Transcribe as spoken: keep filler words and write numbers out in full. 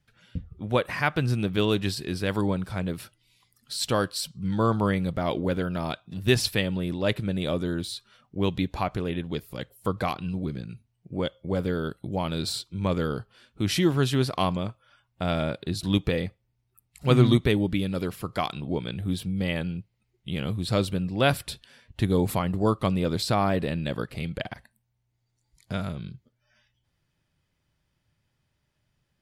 what happens in the village is, is everyone kind of starts murmuring about whether or not this family, like many others, will be populated with like forgotten women. Wh- whether Juana's mother, who she refers to as Ama, uh, is Lupe, whether mm-hmm. Lupe will be another forgotten woman whose man, you know, whose husband left to go find work on the other side and never came back. Um,